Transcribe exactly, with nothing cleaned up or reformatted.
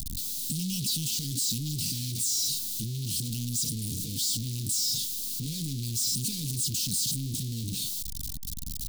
You need t-shirts, you need hats, you need hoodies, and other sweats. Whatever it is, you gotta get some shit homemade.